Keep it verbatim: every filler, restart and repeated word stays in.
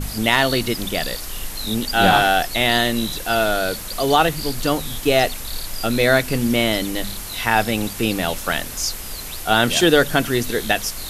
Natalie didn't get it. Uh, yeah. And uh, a lot of people don't get American men having female friends. Uh, I'm yeah. sure there are countries that are, that's